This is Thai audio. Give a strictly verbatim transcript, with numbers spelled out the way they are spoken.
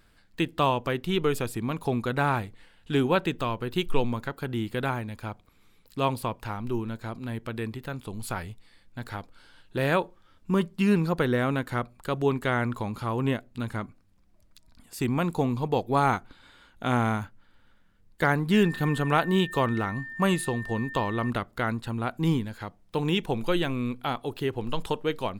ติดต่อไปที่บริษัทสินมั่นคงก็ได้หรือว่าติดต่อไปที่กรมบังคับคดีก็ได้นะครับลองสอบถามดูนะครับในประเด็นที่ท่านสงสัยนะครับแล้วเมื่อยื่นเข้าไปแล้วนะครับกระบวนการของเขาเนี่ยนะครับสินมั่นคงเขาบอกว่าอ่าการยื่นคำชำระหนี้ก่อนหลังไม่ส่งผลต่อลำดับการชำระหนี้นะครับตรงนี้ผมก็ยังอ่าโอเคผมต้องทดไว้ก่อน